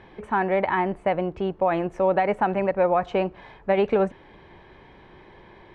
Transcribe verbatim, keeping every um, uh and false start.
six hundred seventy points. So that is something that we're watching very closely.